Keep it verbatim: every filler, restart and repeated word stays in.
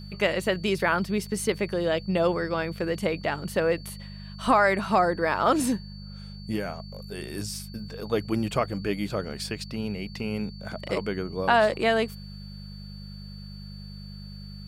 Like I said, these rounds, we specifically like know we're going for the takedown. So it's hard, hard rounds. Yeah. Is like when you're talking big, you're talking like sixteen, eighteen? How, how big are the gloves? Uh, yeah, like